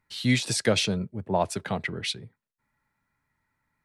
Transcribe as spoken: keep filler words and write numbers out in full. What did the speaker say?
Huge discussion with lots of controversy.